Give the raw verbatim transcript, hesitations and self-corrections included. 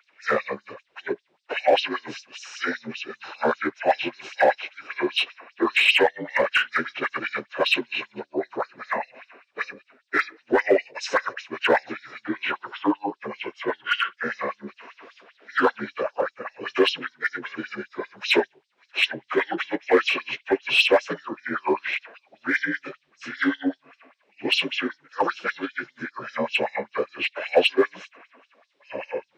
yeah, the, the, the positive things and how to get positive thoughts, because there's so much negativity and pessimism in the world right now. And it will affect the job that you do as a recruiter, as a coach, and uh, you don't need that right now. It doesn't mean anybody needs that. So, so go to the places, put the stuff in your ears, read, view, listen to everything that you need right now, something that is positive. Uh,